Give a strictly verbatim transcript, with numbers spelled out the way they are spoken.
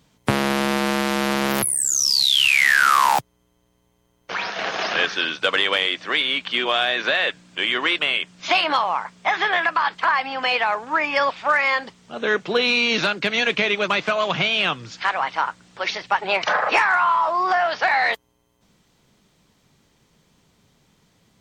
This is W A three Q I Z. Do you read me? Seymour, isn't it about time you made a real friend? Mother, please, I'm communicating with my fellow hams. How do I talk? Push this button here. You're all losers!